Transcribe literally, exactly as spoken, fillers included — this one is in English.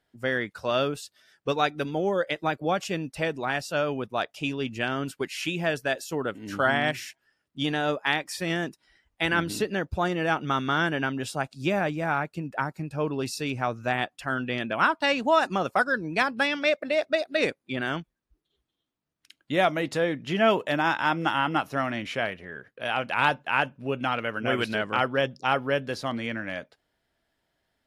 very close. But like the more, like watching Ted Lasso with like Keely Jones, which she has that sort of mm-hmm. trash, you know, accent. And I'm mm-hmm. sitting there playing it out in my mind, and I'm just like, yeah, yeah, I can, I can totally see how that turned into. I'll tell you what, motherfucker, and goddamn dip, dip, dip, dip, you know. Yeah, me too. Do you know? And I, I'm not, I'm not throwing any shade here. I, I, I would not have ever noticed. We would never. It. I read, I read this on the internet.